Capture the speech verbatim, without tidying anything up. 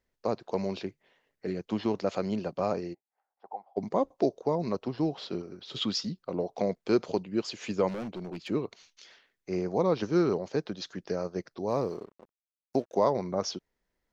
Pas de quoi manger. Il y a toujours de la famine là-bas et je comprends pas pourquoi on a toujours ce, ce souci alors qu'on peut produire suffisamment de nourriture. Et voilà, je veux en fait discuter avec toi euh, pourquoi on a ce